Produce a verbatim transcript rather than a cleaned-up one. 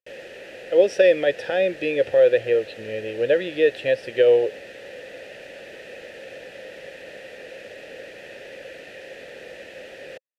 I will say, in my time being a part of the Halo community, whenever you get a chance to go